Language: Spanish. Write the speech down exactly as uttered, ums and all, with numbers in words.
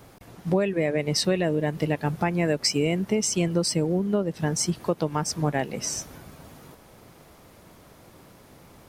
Vuelve a Venezuela durante la campaña de Occidente, siendo segundo de Francisco Tomás Morales.